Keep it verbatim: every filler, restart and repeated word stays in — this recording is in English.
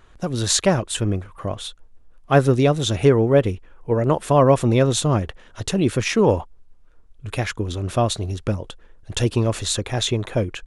That was a scout swimming across. Either the others are here already, or are not far off on the other side. I tell you for sure. Lukashka was unfastening his belt and taking off his Circassian coat.